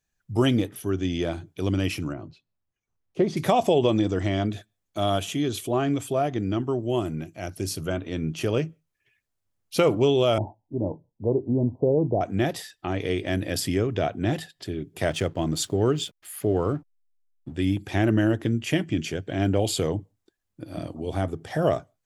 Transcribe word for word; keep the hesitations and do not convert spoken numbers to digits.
bring it for the uh, elimination rounds. Casey Kaufhold, on the other hand, uh, she is flying the flag in number one at this event in Chile. So we'll, uh, you know, go to ianseo dot net, I A N S E O dot net to catch up on the scores for the Pan American Championship. And also uh, we'll have the Para